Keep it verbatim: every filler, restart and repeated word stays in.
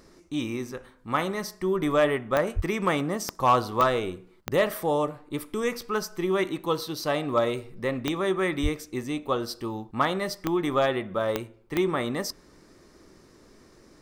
is minus two divided by three minus cos y. Therefore, if two x plus three y equals to sin y, then dy by dx is equals to minus two divided by three minus